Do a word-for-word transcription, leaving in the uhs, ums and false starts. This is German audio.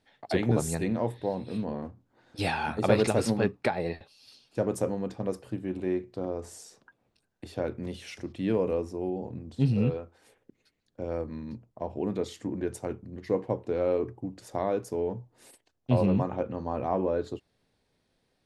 zu Eigenes Ding programmieren. aufbauen immer. Ja, Ich aber habe ich jetzt glaube, halt es ist voll moment, geil. ich habe jetzt halt momentan das Privileg, dass ich halt nicht studiere oder so und Mhm. äh, ähm, auch ohne das Studium jetzt halt einen Job habe, der gut zahlt, so. Aber wenn Mhm. man halt normal arbeitet,